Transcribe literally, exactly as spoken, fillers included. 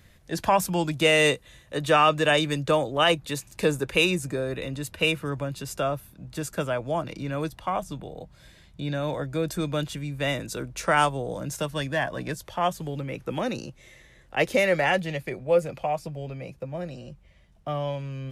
It's possible to get a job that I even don't like just because the pay is good and just pay for a bunch of stuff just because I want it. You know, it's possible, you know, or go to a bunch of events or travel and stuff like that. Like, it's possible to make the money. I can't imagine if it wasn't possible to make the money. Um,